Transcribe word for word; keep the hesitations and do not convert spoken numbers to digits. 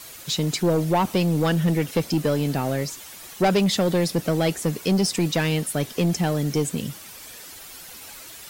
to a whopping one hundred fifty billion dollars, rubbing shoulders with the likes of industry giants like Intel and Disney.